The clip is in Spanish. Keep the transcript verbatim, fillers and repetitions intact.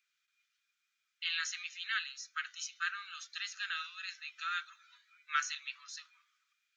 En las semifinales participaron los tres ganadores de cada grupo más el mejor segundo.